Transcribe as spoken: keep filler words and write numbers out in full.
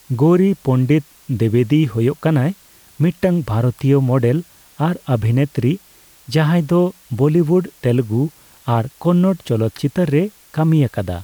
ᱜᱳᱣᱨᱤ ᱯᱚᱱᱰᱤᱛ ᱫᱤᱵᱮᱫᱤ ᱦᱳᱭᱳᱜ ᱠᱟᱱᱟᱭ ᱢᱤᱫᱴᱟᱝ ᱵᱷᱟᱨᱚᱛᱤᱭᱚ ᱢᱚᱰᱮᱞ ᱟᱨ ᱚᱵᱷᱤᱱᱮᱛᱨᱤ ᱡᱟᱦᱟᱸᱭ ᱫᱚ ᱵᱚᱞᱤᱣᱩᱰ, ᱛᱮᱞᱮᱜᱩ ᱟᱨ ᱠᱚᱱᱱᱚᱲ ᱪᱚᱞᱚᱛ ᱪᱤᱛᱟᱹᱨ ᱨᱮᱭ ᱠᱟᱹᱢᱤ ᱟᱠᱟᱫᱟ ᱾